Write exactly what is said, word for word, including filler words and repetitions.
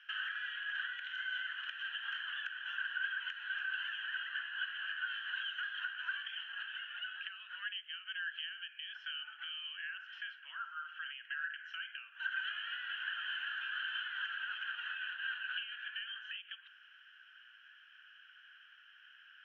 California Governor Gavin Newsom, who asks his barber for the American Psycho. He has announced a complete